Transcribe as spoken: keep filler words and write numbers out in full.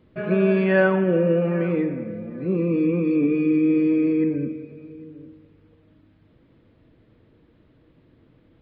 يوم الدين